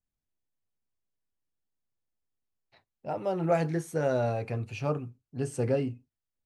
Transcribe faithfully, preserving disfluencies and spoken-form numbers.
يا عم انا الواحد لسه كان في شرم، لسه جاي.